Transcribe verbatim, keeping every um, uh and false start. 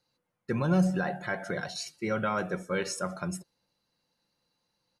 The monarch's light patriarch Theodore the First of Constantinople.